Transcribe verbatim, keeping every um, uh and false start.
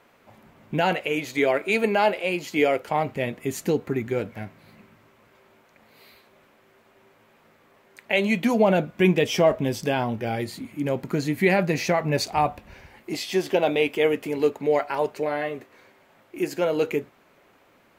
non-H D R. Even non-H D R content is still pretty good, man. And you do want to bring that sharpness down, guys. You know, because if you have the sharpness up, it's just going to make everything look more outlined. It's going to look at